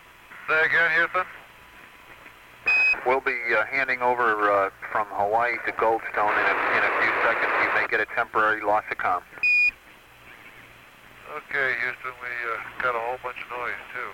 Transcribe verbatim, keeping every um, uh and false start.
Say again, Houston? We'll be uh, handing over uh, from Hawaii to Goldstone in a, in a few seconds. You may get a temporary loss of comm. Okay, Houston, we uh, got a whole bunch of noise, too.